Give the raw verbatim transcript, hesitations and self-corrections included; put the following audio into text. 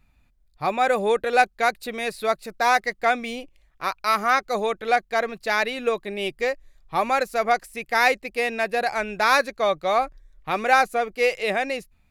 हमर होटलक कक्षमे स्वच्छताक कमी आ अहाँक होटलक कर्मचारीलोकनिक हमर सभक शिकायतकेँ नजरअंदाज कऽ कऽ हमरा सभकेँ एहन